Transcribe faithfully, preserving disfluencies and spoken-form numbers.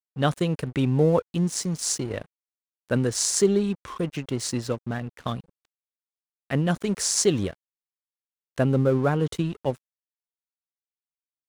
Nothing can be more insincere than the silly prejudices of mankind, and nothing sillier than the morality of